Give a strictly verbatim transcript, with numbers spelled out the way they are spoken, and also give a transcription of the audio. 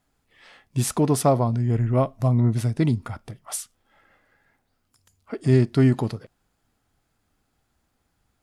Discord サーバーの ユーアールエル は番組ウェブサイトにリンク貼ってあります。はい、えー、ということで。